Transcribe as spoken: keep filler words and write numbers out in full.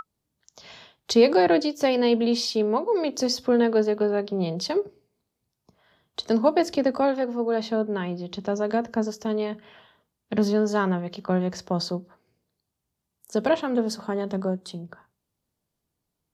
Czy jego rodzice i najbliżsi mogą mieć coś wspólnego z jego zaginięciem? Czy ten chłopiec kiedykolwiek w ogóle się odnajdzie? Czy ta zagadka zostanie rozwiązana w jakikolwiek sposób? Zapraszam do wysłuchania tego odcinka.